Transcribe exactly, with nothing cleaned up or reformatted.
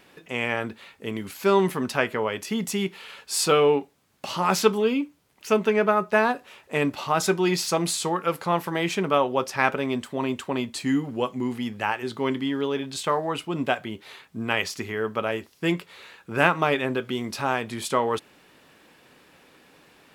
and a new film from Taika Waititi. So possibly something about that, and possibly some sort of confirmation about what's happening in twenty twenty-two, what movie that is going to be related to Star Wars. Wouldn't that be nice to hear? But I think that might end up being tied to Star Wars